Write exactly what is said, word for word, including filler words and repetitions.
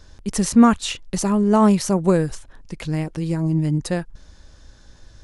It's as much as our lives are worth, declared the young inventor.